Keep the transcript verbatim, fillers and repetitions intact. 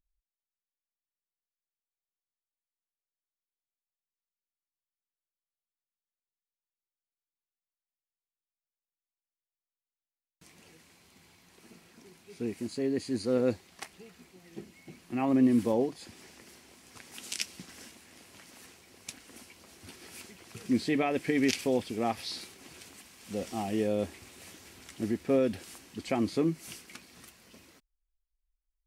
So you can see this is a, an aluminium bolt. You can see by the previous photographs that I uh, have repaired the transom.